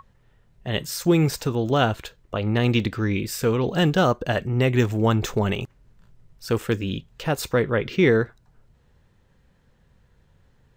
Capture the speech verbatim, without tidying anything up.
and it swings to the left by ninety degrees, so it'll end up at negative one twenty. So for the cat sprite right here,